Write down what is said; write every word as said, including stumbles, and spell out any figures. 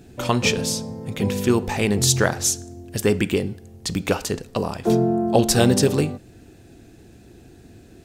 conscious, and can feel pain and stress as they begin to be gutted alive. Alternatively,